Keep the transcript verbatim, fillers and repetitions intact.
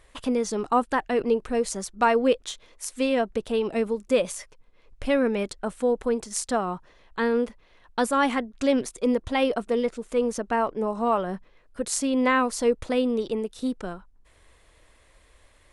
mechanism of that opening process by which sphere became oval disc, pyramid a four-pointed star, and, as I had glimpsed in the play of the little things about Norhala, could see now so plainly in the keeper.